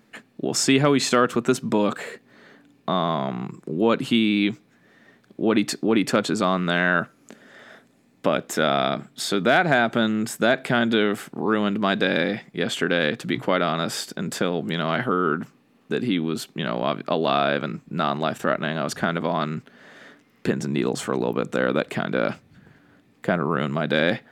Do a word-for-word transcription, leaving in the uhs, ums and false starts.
we'll see how he starts with this book. Um, what he, what he, t- what he touches on there. But, uh, so that happened. That kind of ruined my day yesterday, to be quite honest, until, you know, I heard that he was, you know, alive and non-life threatening. I was kind of on pins and needles for a little bit there. That kind of, kind of ruined my day.